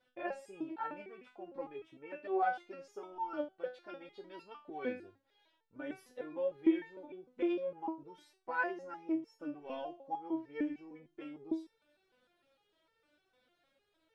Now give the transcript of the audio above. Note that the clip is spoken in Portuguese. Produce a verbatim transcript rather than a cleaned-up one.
É assim, a nível de comprometimento, eu acho que eles são praticamente a mesma coisa. Mas eu não vejo o empenho dos pais na rede estadual como eu vejo o empenho dos